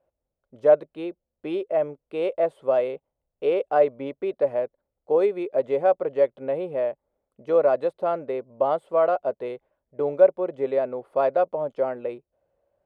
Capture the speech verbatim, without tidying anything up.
ਜਦਕਿ P M K S Y A I B P ਤਹਿਤ ਕੋਈ ਵੀ ਅਜਿਹਾ ਪ੍ਰੋਜੈਕਟ ਨਹੀਂ ਹੈ ਜੋ ਰਾਜਸਥਾਨ ਦੇ ਬਾਂਸਵਾੜਾ ਅਤੇ ਡੂੰਗਰਪੁਰ ਜ਼ਿਲ੍ਹਿਆਂ ਨੂੰ ਫਾਇਦਾ ਪਹੁੰਚਾਉਣ ਲਈ